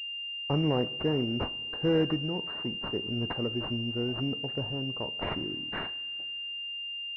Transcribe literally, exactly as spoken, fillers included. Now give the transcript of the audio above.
Unlike James, Kerr did not feature in the television version of the Hancock series.